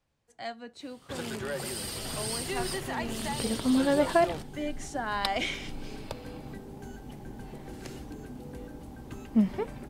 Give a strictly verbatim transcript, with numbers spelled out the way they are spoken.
Ever too clean. Dude, this I said. ¿Quieres cómo la dejar? Big sigh. Mm-hmm.